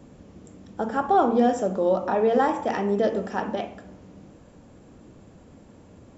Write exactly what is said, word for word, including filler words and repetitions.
A couple of years ago I realised that I needed to cut back